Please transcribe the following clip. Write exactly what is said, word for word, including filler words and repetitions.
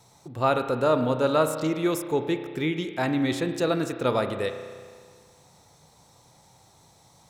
ಭಾರತದ ಮೊದಲ stereoscopic three D animation ಚಲನಚಿತ್ರವಾಗಿದೆ.